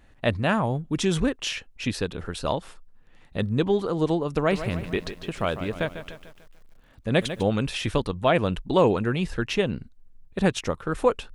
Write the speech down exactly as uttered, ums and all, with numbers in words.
And now, which is which? She said to herself, and nibbled a little of the right-hand bit to try the effect. The next moment she felt a violent blow underneath her chin. It had struck her foot.